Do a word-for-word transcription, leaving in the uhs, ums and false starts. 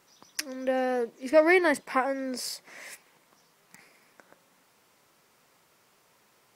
And uh, he's got really nice patterns.